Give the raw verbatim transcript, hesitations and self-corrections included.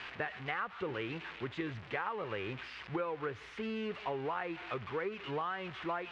that Naphtali, which is Galilee, will receive a light, a great light